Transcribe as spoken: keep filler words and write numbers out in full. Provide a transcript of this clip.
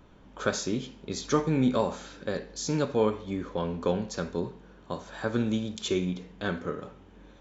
Cressie IS dropping Me off At Singapore Yu Huang Gong Temple of Heavenly Jade Emperor